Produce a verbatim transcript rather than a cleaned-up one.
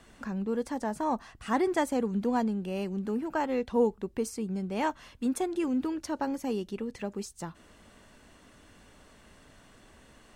강도를 찾아서 바른 자세로 운동하는 게 운동 효과를 더욱 높일 수 있는데요. 민찬기 운동 처방사 얘기로 들어보시죠.